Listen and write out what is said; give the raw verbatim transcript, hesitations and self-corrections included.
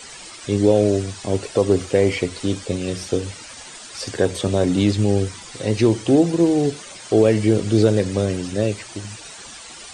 igual ao Oktoberfest aqui, tem essa, esse tradicionalismo. É de outubro ou é de, dos alemães, né? Tipo,